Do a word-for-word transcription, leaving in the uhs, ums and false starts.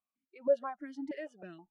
It was my present to Isabel.